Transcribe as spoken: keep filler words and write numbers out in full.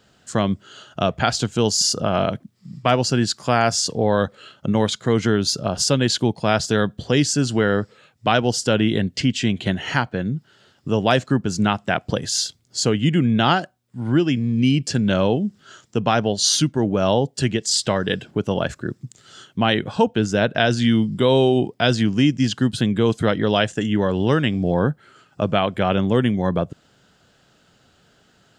from uh, Pastor Phil's uh, Bible studies class or Norris Crozier's uh, Sunday school class. There are places where Bible study and teaching can happen. The life group is not that place. So you do not really need to know the Bible super well to get started with a life group. My hope is that as you go, as you lead these groups and go throughout your life, that you are learning more about God and learning more about the